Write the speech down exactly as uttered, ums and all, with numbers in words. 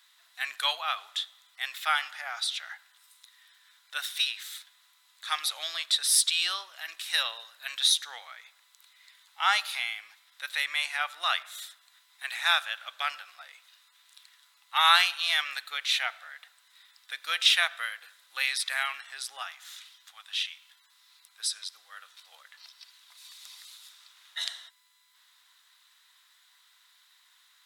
and go out and find pasture. The thief comes only to steal and kill and destroy. I came that they may have life and have it abundantly. I am the good shepherd. The good shepherd lays down his life for the sheep. This is the word of the Lord.